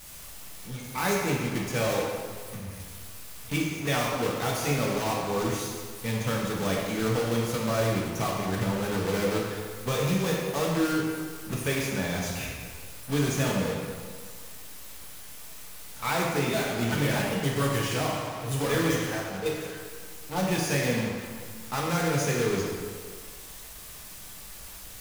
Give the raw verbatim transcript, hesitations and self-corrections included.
I think you could tell, he, now look, I've seen a lot worse in terms of like ear holding somebody with the top of your helmet or whatever, but he went under the face mask with his helmet. I think, yeah, I mean, I think he broke his jaw. That's what it was happening. I'm just saying, I'm not going to say there was